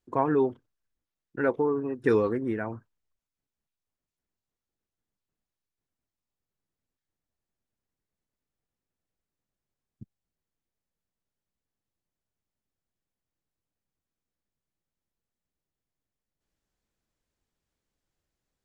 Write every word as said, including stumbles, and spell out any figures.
Có luôn, nó đâu có chừa cái gì đâu.